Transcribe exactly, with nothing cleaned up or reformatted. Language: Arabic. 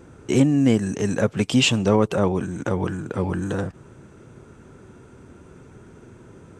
ان الابلكيشن دوت او ال او ال او ال